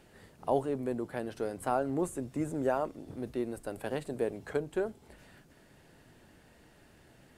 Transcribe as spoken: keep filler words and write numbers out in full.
Auch eben, wenn du keine Steuern zahlen musst in diesem Jahr, mit denen es dann verrechnet werden könnte.